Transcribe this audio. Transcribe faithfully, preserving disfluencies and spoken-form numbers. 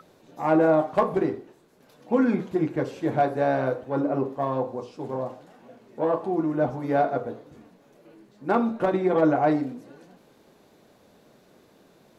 على قبره كل تلك الشهادات والألقاب والشهرة، وأقول له: يا أبت، نم قرير العين،